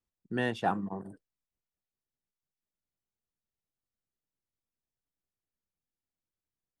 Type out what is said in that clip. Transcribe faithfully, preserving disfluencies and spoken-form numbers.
ماشي يا عم عمرو.